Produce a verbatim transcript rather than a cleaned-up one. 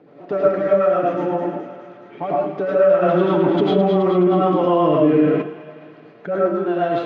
تكافوا حتى زرتم المقابر كلا